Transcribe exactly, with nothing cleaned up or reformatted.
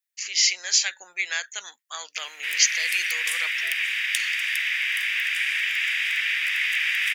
L'oficina s'ha combinat amb el del Ministeri d'Ordre Públic.